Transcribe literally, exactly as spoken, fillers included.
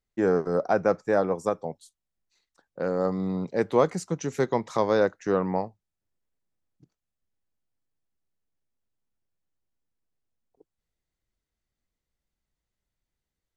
euh, adapté à leurs attentes. Euh, et toi, qu'est-ce que tu fais comme travail actuellement?